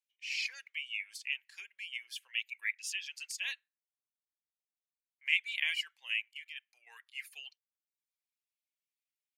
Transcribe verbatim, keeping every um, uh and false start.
should be used and could be used for making great decisions instead. Maybe as you're playing, you get bored, you fold